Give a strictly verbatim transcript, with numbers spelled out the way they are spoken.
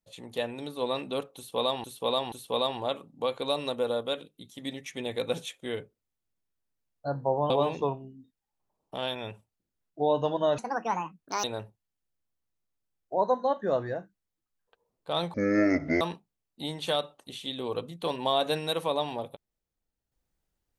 Şimdi kendimiz olan dört yüz falan dört yüz falan dört yüz falan var. Bakılanla beraber iki bin üç bine kadar çıkıyor. Yani babana bana Tamam. sorun. Aynen. O adamın abi. Sana bakıyor araya. Aynen. O adam ne yapıyor abi ya? Kanka adam inşaat işiyle uğra. Bir ton madenleri falan var.